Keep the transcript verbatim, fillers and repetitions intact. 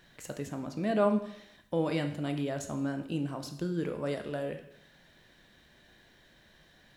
tillsammans med dem och egentligen agerar som en inhouse-byrå vad gäller